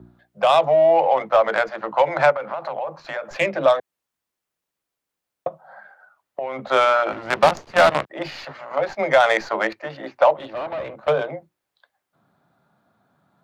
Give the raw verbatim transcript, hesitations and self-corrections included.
Da wo, und damit herzlich willkommen, Herbert Watteroth jahrzehntelang und äh, Sebastian und ich wissen gar nicht so richtig. Ich glaube, ich war mal in Köln.